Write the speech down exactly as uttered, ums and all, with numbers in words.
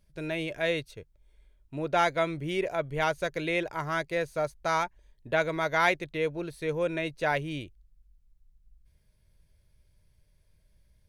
नहि अछि, मुदा गम्भीर अभ्यासक लेल अहाँकेँ सस्ता डगमगाइत टेबुल सेहो नहि चाही।